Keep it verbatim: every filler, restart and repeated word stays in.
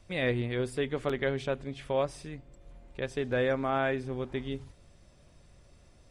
M R. Eu sei que eu falei que ia rushar Trinity Force, que é essa ideia, mas eu vou ter que